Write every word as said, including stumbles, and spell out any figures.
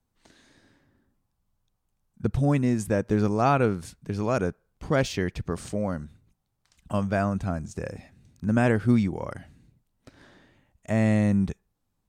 The point is that there's a lot of there's a lot of pressure to perform on Valentine's Day, no matter who you are. And